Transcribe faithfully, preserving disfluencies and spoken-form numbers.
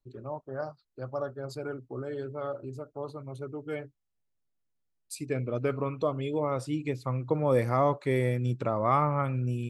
Y que no, que ya, ya para qué hacer el colegio, esa, y esas cosas, no sé tú qué, si tendrás de pronto amigos así que son como dejados que ni trabajan,